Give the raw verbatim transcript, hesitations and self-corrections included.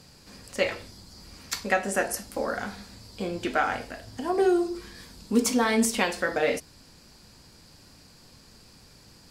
So yeah, I got this at Sephora in Dubai, but I don't know which lines transfer, but it's